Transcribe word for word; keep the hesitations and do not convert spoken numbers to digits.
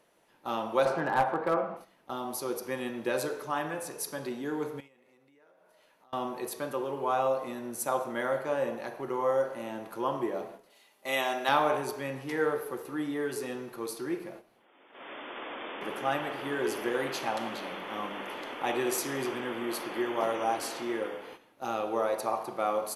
Um, Western Africa, um, so it's been in desert climates. It spent a year with me in India. Um, it spent a little while in South America, in Ecuador and Colombia. And now it has been here for three years in Costa Rica. The climate here is very challenging. Um, I did a series of interviews for GearWire last year uh, where I talked about